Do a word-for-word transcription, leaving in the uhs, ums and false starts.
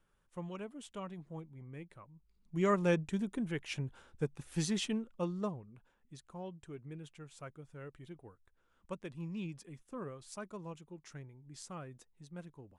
From whatever starting point we may come, we are led to the conviction that the physician alone is called to administer psychotherapeutic work, but that he needs a thorough psychological training besides his medical one.